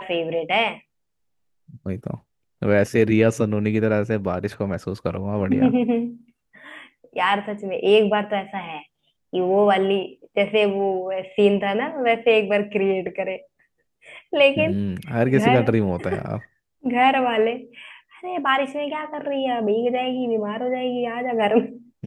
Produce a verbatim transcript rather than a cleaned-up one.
Favourite है। वही तो। वैसे रिया सनोनी की तरह से बारिश को महसूस करूंगा, बढ़िया। यार सच में एक बार तो ऐसा है कि वो वाली, जैसे वो सीन था ना, वैसे एक बार क्रिएट करे। लेकिन हम्म हर किसी का घर ड्रीम होता है यार। घर वाले, अरे बारिश में क्या कर रही है, भीग जाएगी, बीमार हो जाएगी, आ जा घर में।